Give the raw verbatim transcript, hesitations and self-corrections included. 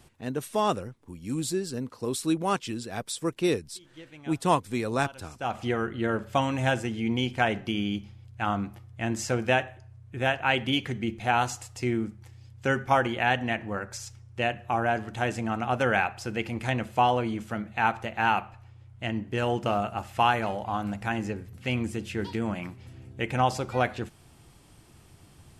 and a father who uses and closely watches apps for kids. We talked via laptop. Stuff. Your your phone has a unique I D, um, and so that that I D could be passed to third-party ad networks that are advertising on other apps, so they can kind of follow you from app to app and build a, a file on the kinds of things that you're doing. It can also collect your